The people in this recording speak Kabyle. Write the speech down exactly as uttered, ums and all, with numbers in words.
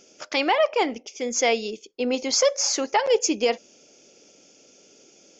Teqqim ara kan deg tensayit imi tusa-d tsuta i tt-id-irefden.